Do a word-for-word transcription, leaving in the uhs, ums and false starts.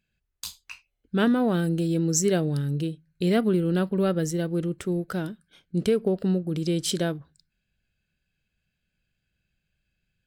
Maama wange ye muzira wange era buli lunaku lw'abazira bwe lutuuka nteekwa okumugulira ekirabo.